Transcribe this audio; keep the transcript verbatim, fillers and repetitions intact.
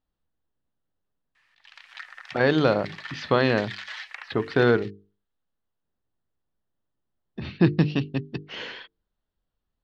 Paella, İspanya. Çok severim.